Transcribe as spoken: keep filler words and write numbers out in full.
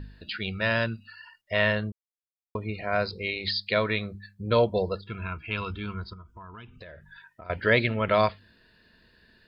the tree man, and he has a scouting noble that's going to have Hail of Doom that's on the far right there. Uh, Dragon went off